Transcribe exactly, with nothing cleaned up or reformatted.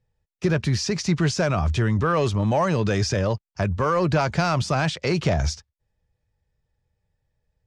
Get up to sixty percent off during Burrow's Memorial Day sale at burrow.com slash ACAST.